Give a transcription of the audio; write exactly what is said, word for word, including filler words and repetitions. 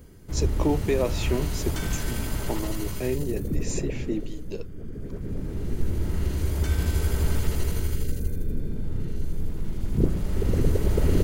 Cette coopération s'est poursuivie pendant le règne des Séfévides.